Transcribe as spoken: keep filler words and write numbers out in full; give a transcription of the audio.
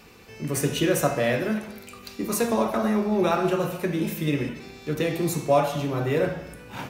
Você tira essa pedra e você coloca ela em algum lugar onde ela fica bem firme. Eu tenho aqui um suporte de madeira